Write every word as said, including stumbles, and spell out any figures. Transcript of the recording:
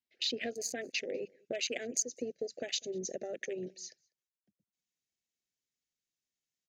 She has a sanctuary where she answers people's questions about dreams.